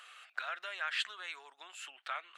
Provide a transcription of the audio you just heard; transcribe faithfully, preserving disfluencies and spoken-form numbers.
Garda yaşlı ve yorgun sultan